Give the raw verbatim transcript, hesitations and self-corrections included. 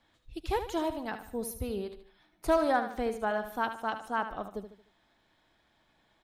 He kept driving at full speed, totally unfazed by the flap, flap, flap of the